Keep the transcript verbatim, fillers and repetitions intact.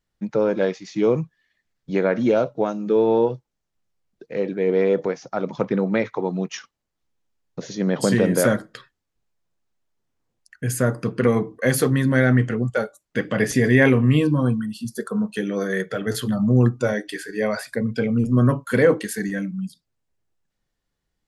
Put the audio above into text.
momento de la decisión llegaría cuando el bebé, pues, a lo mejor tiene un mes como mucho. No sé si me dejó Sí, entender. exacto, exacto. Pero eso mismo era mi pregunta. ¿Te parecería lo mismo? Y me dijiste como que lo de tal vez una multa, que sería básicamente lo mismo. No creo que sería lo mismo.